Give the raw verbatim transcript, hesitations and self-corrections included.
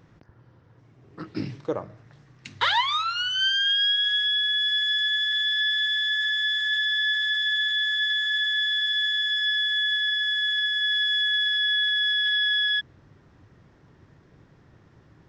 Good on.